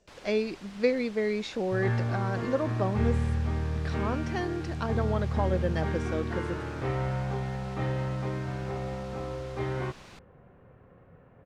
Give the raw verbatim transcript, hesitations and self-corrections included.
A very, very short, uh, little bonus content. I don't want to call it an episode because it's